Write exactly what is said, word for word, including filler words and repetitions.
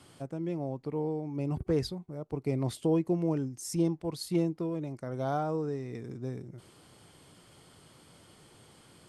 también otro menos peso, ¿verdad? Porque no soy como el cien por ciento el encargado de, de-